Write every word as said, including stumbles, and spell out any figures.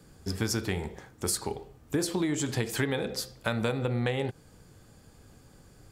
visiting the school. This will usually take three minutes, and then the main